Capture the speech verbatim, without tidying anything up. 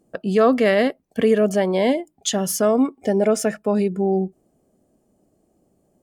joge prirodzene časom ten rozsah pohybu